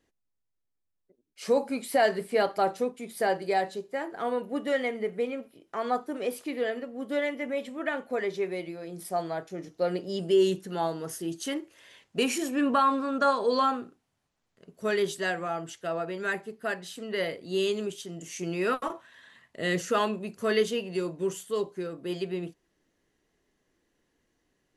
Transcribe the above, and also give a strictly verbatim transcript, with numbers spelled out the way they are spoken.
Çok yükseldi fiyatlar, çok yükseldi gerçekten. Ama bu dönemde benim anlattığım eski dönemde bu dönemde mecburen koleje veriyor insanlar çocuklarını iyi bir eğitim alması için. beş yüz bin bandında olan kolejler varmış galiba. Benim erkek kardeşim de yeğenim için düşünüyor. Ee, şu an bir koleje gidiyor, burslu okuyor belli bir